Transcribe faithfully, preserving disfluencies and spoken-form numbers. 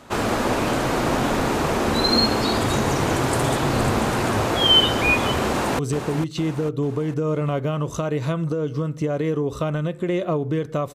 زیاتوي چې د دوبۍ د رڼاګانو ښار هم د ژوند تیارې روښانه نه کړې او بیرته